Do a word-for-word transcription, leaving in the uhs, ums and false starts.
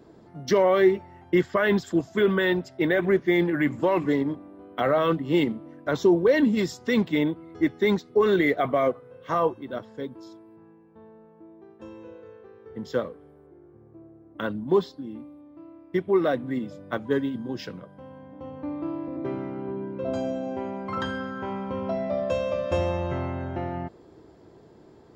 joy. He finds fulfillment in everything revolving around him. And so when he's thinking, he thinks only about how it affects himself. And mostly, people like this are very emotional.